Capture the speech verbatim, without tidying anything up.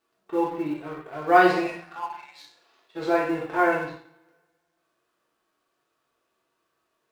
gopi, arising in the gopis, just like the apparent